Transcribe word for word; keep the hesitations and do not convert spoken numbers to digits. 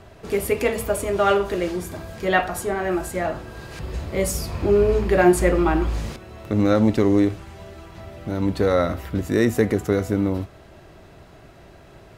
Que sé que él está haciendo algo que le gusta, que le apasiona demasiado. Es un gran ser humano. Pues me da mucho orgullo, me da mucha felicidad y sé que estoy haciendo